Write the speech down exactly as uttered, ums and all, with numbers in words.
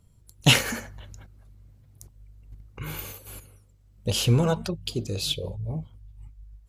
暇な時でしょ？